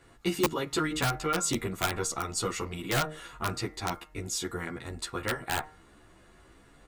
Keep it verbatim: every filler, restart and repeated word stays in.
If you'd like to reach out to us, you can find us on social media, on TikTok, Instagram, and Twitter at